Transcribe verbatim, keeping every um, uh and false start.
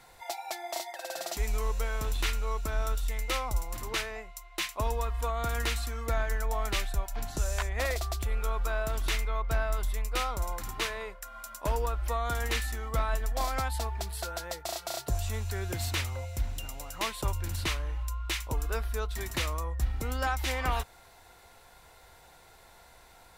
Jingle bells, jingle bells, jingle all the way. Oh, what fun it is to ride in a one-horse open sleigh. Hey, jingle bells, jingle bells, jingle all the way. Oh, what fun it is to ride in a one-horse open sleigh. Dashing through the snow in a one-horse open sleigh. Over the fields we go, laughing all